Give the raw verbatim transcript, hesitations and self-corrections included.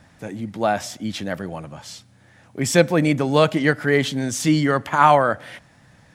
that you bless each and every one of us. We simply need to look at your creation and see your power